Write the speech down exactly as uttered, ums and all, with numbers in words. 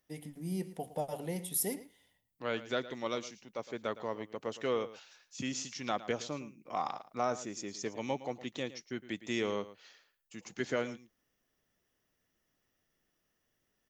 avec lui pour parler, tu sais. Ouais, exactement. Là, je suis tout à fait d'accord avec toi parce que si, si tu n'as personne, ah, là, c'est c'est- c'est vraiment compliqué, hein. Tu peux péter, euh, tu, tu peux faire une